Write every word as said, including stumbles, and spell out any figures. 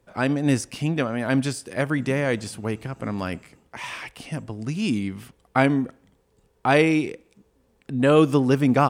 I'm in his kingdom. I mean, I'm just, every day I just wake up and I'm like, I can't believe I'm, I know the living God.